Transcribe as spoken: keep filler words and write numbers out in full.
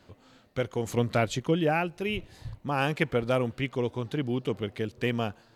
per confrontarci con gli altri, ma anche per dare un piccolo contributo, perché il tema